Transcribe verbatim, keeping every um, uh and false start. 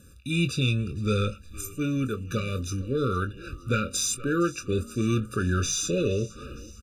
eating the food of God's Word, that spiritual food for your soul,